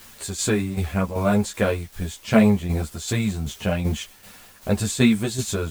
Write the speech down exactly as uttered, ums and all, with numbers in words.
to see how the landscape is changing as the seasons change, and to see visitors